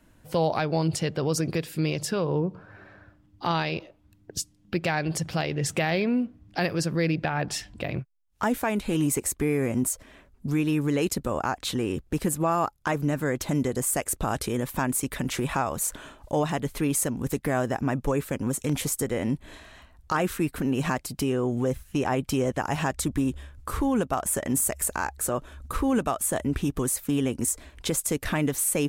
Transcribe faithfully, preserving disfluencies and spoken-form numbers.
thought I wanted that wasn't good for me at all, I began to play this game, and it was a really bad game. I find Hayley's experience really relatable, actually, because while I've never attended a sex party in a fancy country house or had a threesome with a girl that my boyfriend was interested in, I frequently had to deal with the idea that I had to be cool about certain sex acts or cool about certain people's feelings just to kind of say